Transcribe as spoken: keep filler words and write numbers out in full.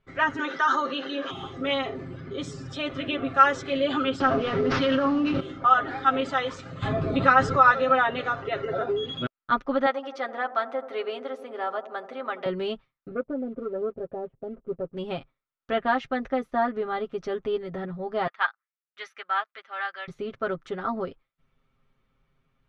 प्राथमिकता होगी कि मैं इस क्षेत्र के विकास के लिए हमेशा प्रयत्नशील रहूँगी और हमेशा इस विकास को आगे बढ़ाने का प्रयत्न करूँगी। आपको बता दें कि चंद्रा पंत त्रिवेंद्र सिंह रावत मंत्रिमंडल में वित्त मंत्री रहे प्रकाश पंत की पत्नी है। प्रकाश पंत का इस साल बीमारी के चलते निधन हो गया था, जिसके बाद पिथौरागढ़ सीट पर उपचुनाव हुए।